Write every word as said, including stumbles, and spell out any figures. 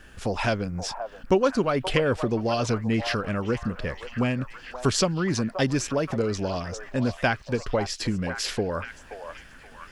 Full heavens. But what do I care for the laws of nature and arithmetic when, for some reason, I dislike those laws and the fact that twice two makes four?